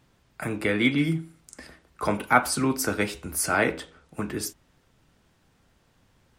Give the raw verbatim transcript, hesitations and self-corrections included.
Angelili kommt absolut zur rechten Zeit und ist